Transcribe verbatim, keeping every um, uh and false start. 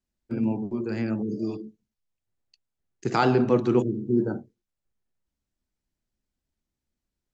اللي موجودة هنا برضو، تتعلم برضو لغة جديدة.